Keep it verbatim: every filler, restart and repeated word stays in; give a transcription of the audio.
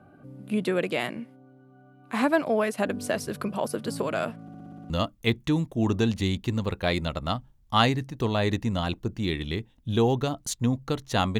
You do it again. I haven't always had obsessive compulsive disorder. ഏറ്റവും കൂടുതൽ ജയിക്കുന്നവർക്കായി നടന്ന ആയിരത്തി തൊള്ളായിരത്തി നാൽപ്പത്തിയേഴിലെ ലോക സ്നൂക്കർ ചാമ്പ്യൻ